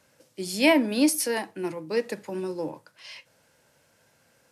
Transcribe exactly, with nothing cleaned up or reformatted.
Є місце наробити помилок.